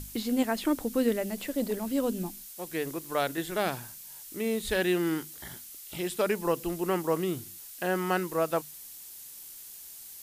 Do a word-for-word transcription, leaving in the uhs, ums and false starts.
génération à propos de la nature et de l'environnement. Okay, good brandis lah. Mi serim history bro tumbunan bro mi. Eman brother